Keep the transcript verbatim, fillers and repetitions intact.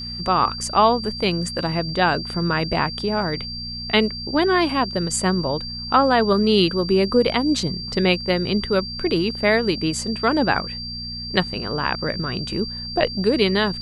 box all the things that I have dug from my backyard, and when I have them assembled, all I will need will be a good engine to make them into a pretty, fairly decent runabout. Nothing elaborate, mind you, but good enough